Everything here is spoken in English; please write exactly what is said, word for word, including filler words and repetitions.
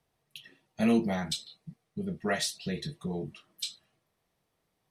An old man with a breastplate of gold.